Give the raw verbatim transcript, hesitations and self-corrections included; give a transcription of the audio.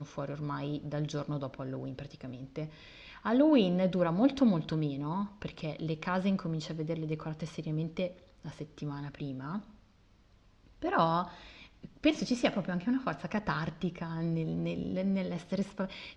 fuori ormai dal giorno dopo Halloween praticamente. Halloween dura molto molto meno perché le case incominci a vederle decorate seriamente la settimana prima, però penso ci sia proprio anche una forza catartica nel, nel, nell'essere spaventati.